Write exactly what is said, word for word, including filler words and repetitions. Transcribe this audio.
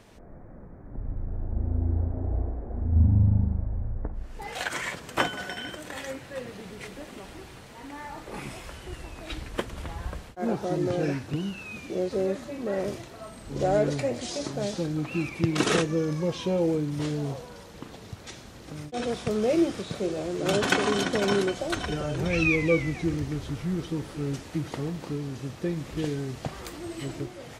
Deze goed, maar daar is geen gezicht bij. Het zijn natuurlijk die van Marcel en... Uh, dat was van meningsverschillen, maar dat is meteen niet meer uit. Ja, en hij uh, loopt natuurlijk met zijn zuurstoftoestand, uh, zijn tank. Uh,